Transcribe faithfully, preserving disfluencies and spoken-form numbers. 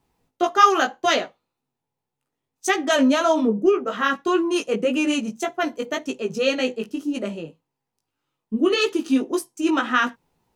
to Kaolack toya caggal nyalawma gulɗo ha tolni e degereji capanɗe tati e jeenayi e kikiɗa he nguleki ki ustima ha